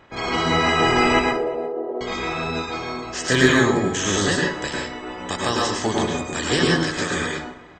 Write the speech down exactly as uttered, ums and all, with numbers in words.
Столяру Джузеппе попало в фото палета, который